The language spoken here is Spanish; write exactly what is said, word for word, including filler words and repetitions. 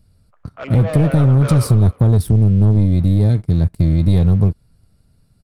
Eh, ¿Alguna, Creo que hay muchas en las cuales uno no viviría que las que viviría, ¿no? Porque